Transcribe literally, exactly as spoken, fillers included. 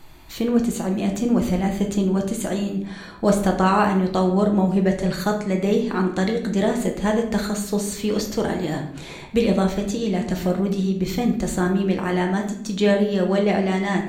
ألف وتسعمائة وثلاثة وتسعين، واستطاع أن يطور موهبة الخط لديه عن طريق دراسة هذا التخصص في أستراليا، بالإضافة إلى تفرده بفن تصاميم العلامات التجارية والإعلانات